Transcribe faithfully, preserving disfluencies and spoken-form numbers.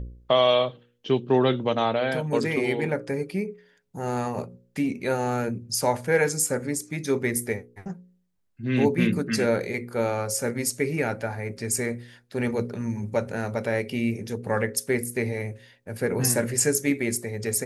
अ, जो प्रोडक्ट बना रहा है तो और मुझे जो। ये भी लगता है कि सॉफ्टवेयर एज ए सर्विस भी जो बेचते हैं हम्म वो भी हम्म कुछ अ, हम्म एक सर्विस पे ही आता है। जैसे तूने बत, अम, बत, अ, बताया कि जो प्रोडक्ट्स बेचते हैं या फिर वो हम्म सर्विसेज भी बेचते हैं, जैसे